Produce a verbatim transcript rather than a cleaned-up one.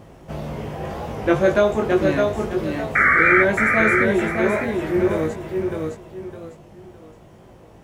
Le ha faltado oportunidad, le ha faltado oportunidad. Una vez estaba escribiendo,